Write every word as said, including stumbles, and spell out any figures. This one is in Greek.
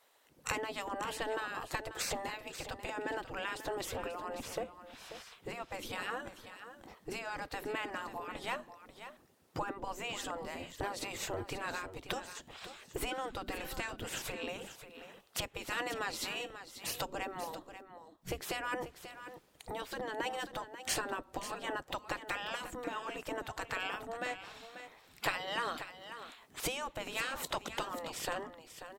ένα γεγονός, ένα, κάτι που συνέβη και το οποίο εμένα τουλάχιστον με συγκλώνησε. Δύο παιδιά, δύο ερωτευμένα αγόρια που εμποδίζονται να ζήσουν την αγάπη τους, δίνουν το τελευταίο τους φιλί και πηδάνε μαζί στον γκρεμό. Δεν ξέρω αν νιώθω την ανάγκη να το ξαναπώ για να το καταλάβουμε όλοι και να το καταλάβουμε καλά. Δύο παιδιά αυτοκτόνησαν